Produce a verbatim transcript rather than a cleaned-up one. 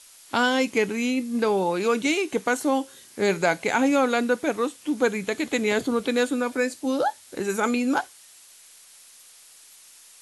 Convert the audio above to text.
Ay, qué lindo. Y oye, ¿qué pasó? ¿De verdad que, ay, hablando de perros, tu perrita que tenías, tú no tenías una French Poodle? ¿Es esa misma?